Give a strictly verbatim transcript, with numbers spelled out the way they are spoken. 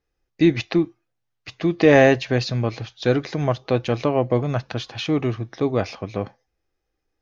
Би битүүдээ айж байсан боловч зориглон мордоод жолоогоо богино атгаж ташуун өрөөр хөдлөөгүй алах болов.